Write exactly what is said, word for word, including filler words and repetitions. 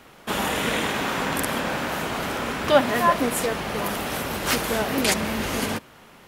对，很小。这个一两年。